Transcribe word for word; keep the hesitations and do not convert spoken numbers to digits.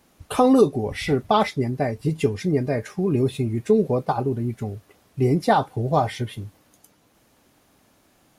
康乐果是八十年代及九十年代初流行于中国大陆的一种廉价膨化食品。